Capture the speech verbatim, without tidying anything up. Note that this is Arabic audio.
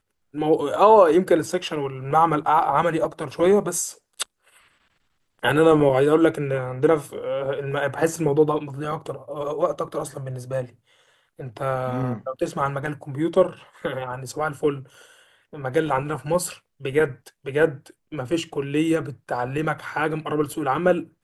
المو... اه يمكن السكشن والمعمل أع- عملي اكتر شويه بس. يعني انا ما عايز اقول لك ان عندنا في آه، الم- بحس الموضوع ده مضيع اكتر، آه، وقت اكتر اصلا بالنسبه لي. انت امم. لو تسمع عن مجال الكمبيوتر يعني صباح الفل. المجال اللي عندنا في مصر بجد بجد ما فيش كليه بتعلمك حاجه مقربه لسوق العمل